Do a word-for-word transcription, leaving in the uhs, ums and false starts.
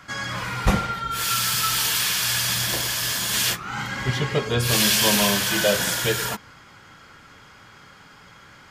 We should put this one in slow-mo and see that spit.